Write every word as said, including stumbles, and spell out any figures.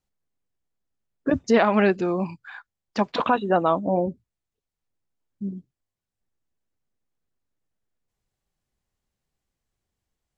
그치, 아무래도 적적하시잖아. 어. 음.